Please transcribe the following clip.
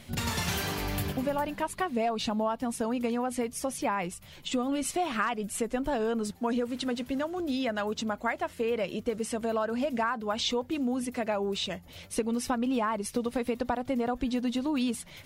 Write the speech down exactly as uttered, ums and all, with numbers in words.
Um velório em Cascavel chamou a atenção e ganhou as redes sociais. João Luiz Ferrari, de setenta anos, morreu vítima de pneumonia na última quarta-feira e teve seu velório regado a chopp e música gaúcha. Segundo os familiares, tudo foi feito para atender ao pedido de Luiz,